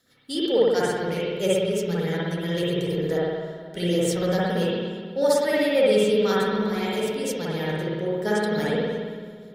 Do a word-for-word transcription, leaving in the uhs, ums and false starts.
ഈ പോഡ്കാസ്റ്റിലൂടെ S B S Malayalam നിങ്ങളിലേക്ക് എത്തുന്നത്. പ്രിയ ശ്രോതാക്കളെ, ഓസ്ട്രേലിയയിലെ ദേശീയ മാധ്യമമായ എസ് ബി എസ് മലയാളത്തിൽ പോഡ്കാസ്റ്റുമായി